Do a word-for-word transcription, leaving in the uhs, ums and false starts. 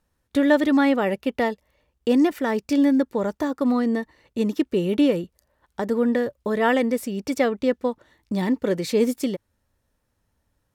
മറ്റുള്ളവരുമായി വഴക്കിട്ടാൽ എന്നെ ഫ്ലൈറ്റിൽ നിന്ന് പുറത്താക്കുമോ എന്ന് എനിക്ക് പേടിയായി, അതുകൊണ്ട് ഒരാൾ എൻറെ സീറ്റ് ചവിട്ടിയപ്പോ ഞാൻ പ്രതിഷേധിച്ചില്ല.